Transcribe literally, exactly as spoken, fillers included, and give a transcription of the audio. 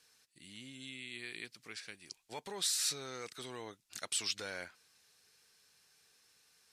И это происходило. Вопрос, от которого, обсуждая